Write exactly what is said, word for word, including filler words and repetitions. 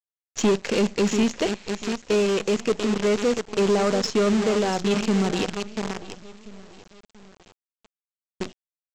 si es que existe, eh, es que tú reces eh, la oración de la Virgen María.